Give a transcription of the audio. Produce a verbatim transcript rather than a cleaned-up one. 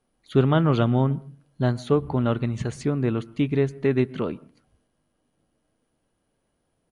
Su hermano Ramón lanzó con la organización de los Tigres de Detroit.